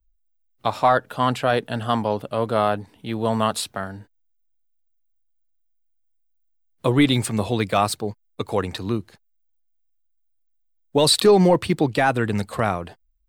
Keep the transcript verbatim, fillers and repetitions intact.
A heart contrite and humbled, O God, you will not spurn. A reading from the Holy Gospel according to Luke. While still more people gathered in the crowd,